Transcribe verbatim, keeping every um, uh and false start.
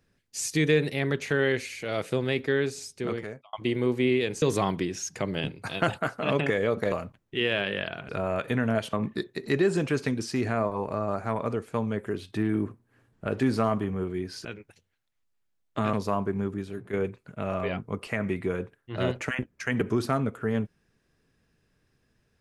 student amateurish uh, filmmakers doing okay. a zombie movie, and still zombies come in. And okay, okay. Yeah, yeah. Uh, international. It, it is interesting to see how uh, how other filmmakers do uh, do zombie movies. And, uh, zombie movies are good. Um, yeah. Or can be good. Mm-hmm. Uh, Train Train to Busan, the Korean